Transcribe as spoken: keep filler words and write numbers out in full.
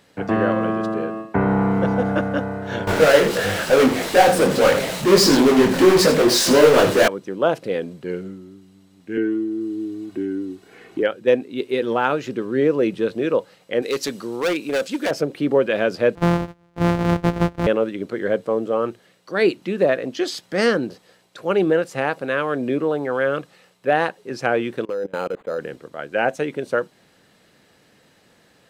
to figure out what I just did. Right? I mean, that's the point. This is when you're doing something slow like that with your left hand, do, do, do, you know, then it allows you to really just noodle. And it's a great, you know, if you've got some keyboard that has head, you know, that you can put your headphones on, great, do that. And just spend twenty minutes, half an hour noodling around. That is how you can learn how to start improvise. That's how you can start